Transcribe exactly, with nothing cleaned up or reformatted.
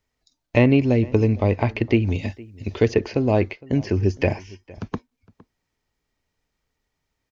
Any labeling by academia and critics alike until his death.